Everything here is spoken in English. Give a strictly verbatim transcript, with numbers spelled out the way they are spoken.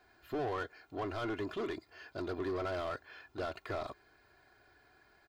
for one hundred including on W N I R dot com.